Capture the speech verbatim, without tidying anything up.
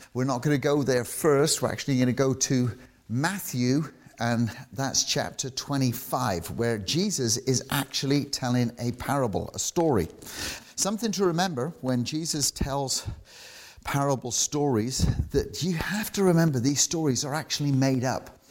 We're not going to go there first. We're actually going to go to Matthew, and that's chapter twenty-five, where Jesus is actually telling a parable, a story. Something to remember when Jesus tells parable stories, that you have to remember these stories are actually made up.